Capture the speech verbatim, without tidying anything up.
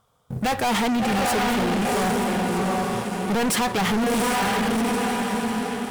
Hvad gør han i dine tilfælde? Hvordan takler han det?